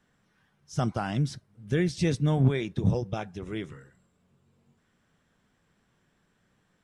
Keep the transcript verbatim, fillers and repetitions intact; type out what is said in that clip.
Sometimes there is just no way to hold back the river.